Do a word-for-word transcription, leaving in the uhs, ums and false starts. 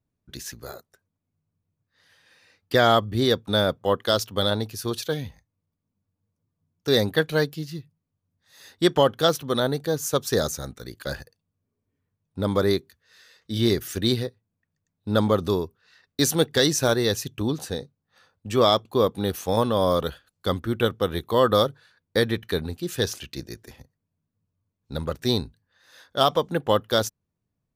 छोटी सी बात। क्या आप भी अपना पॉडकास्ट बनाने की सोच रहे हैं? तो एंकर ट्राई कीजिए। ये पॉडकास्ट बनाने का सबसे आसान तरीका है। नंबर एक, ये फ्री है। नंबर दो, इसमें कई सारे ऐसे टूल्स हैं जो आपको अपने फोन और कंप्यूटर पर रिकॉर्ड और एडिट करने की फैसिलिटी देते हैं। नंबर तीन, आप अपने पॉडकास्ट